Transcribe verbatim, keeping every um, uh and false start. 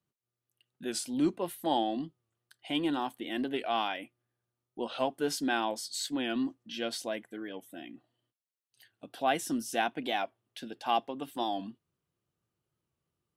This loop of foam hanging off the end of the eye will help this mouse swim just like the real thing. Apply some Zap-A-Gap to the top of the foam